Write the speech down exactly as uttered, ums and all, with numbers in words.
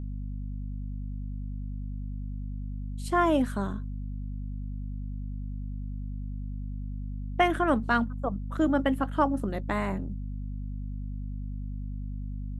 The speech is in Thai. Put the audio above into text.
ใช่ค่ะเป็นขนมปังผสมคือมันเป็นฟักทองผสมในแป้ง